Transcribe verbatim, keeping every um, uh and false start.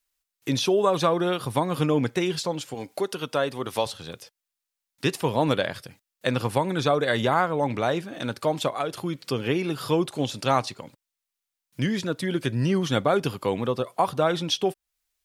In Soldau zouden gevangen genomen tegenstanders voor een kortere tijd worden vastgezet. Dit veranderde echter. En de gevangenen zouden er jarenlang blijven en het kamp zou uitgroeien tot een redelijk groot concentratiekamp. Nu is natuurlijk het nieuws naar buiten gekomen dat er achtduizend stof